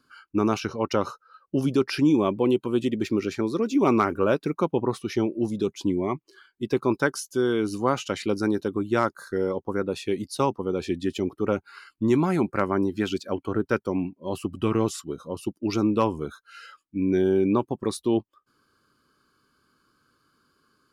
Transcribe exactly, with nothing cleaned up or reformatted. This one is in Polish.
na naszych oczach uwidoczniła, bo nie powiedzielibyśmy, że się zrodziła nagle, tylko po prostu się uwidoczniła i te konteksty, zwłaszcza śledzenie tego, jak opowiada się i co opowiada się dzieciom, które nie mają prawa nie wierzyć autorytetom osób dorosłych, osób urzędowych, no po prostu